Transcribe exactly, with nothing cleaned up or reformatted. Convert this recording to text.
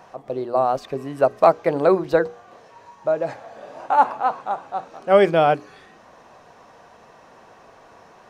But he lost because he's a fucking loser. But uh, no, he's not.